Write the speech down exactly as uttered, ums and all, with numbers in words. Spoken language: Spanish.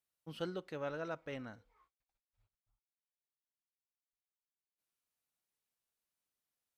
Un sueldo que valga la pena.